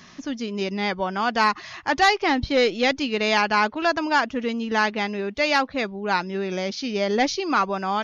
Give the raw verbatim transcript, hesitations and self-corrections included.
စုကြည်နေနဲ့ပေါ့နော်ဒါအတိုက်ခံဖြစ်ရက်တီကလေးကဒါကုလသမဂ္ဂအထွေထွေညီလာခံတွေကိုတက်ရောက်ခဲ့ဘူးတာမျိုးတွေလည်းရှိရဲလက်ရှိမှာပေါ့နော်